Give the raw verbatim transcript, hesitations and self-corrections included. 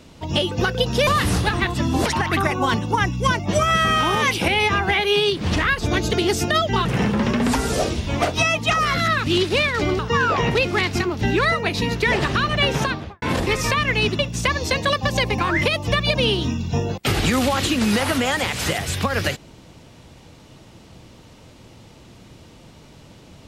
Eight lucky kids! We'll have some... Just let me grab one. One, one, one! Okay, already. Josh wants to be a snowball. Yeah, Josh! Be here. We grant some of your wishes during the holiday soccer this Saturday between seven Central and Pacific on Kids W B. You're watching Mega Man Access, part of the